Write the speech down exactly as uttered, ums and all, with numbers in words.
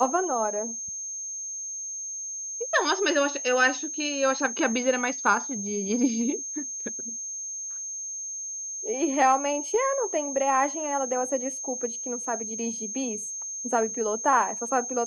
Nova Nora. Então, nossa, mas eu acho, eu acho que eu achava que a Bis era mais fácil de dirigir. E realmente é, não tem embreagem. Ela deu essa desculpa de que não sabe dirigir bis, não sabe pilotar, só sabe pilotar